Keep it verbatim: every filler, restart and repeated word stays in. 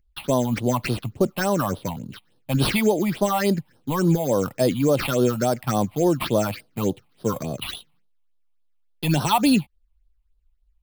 phones wants us to put down our phones. And to see what we find, learn more at uscellular.com forward slash built for us. In the hobby,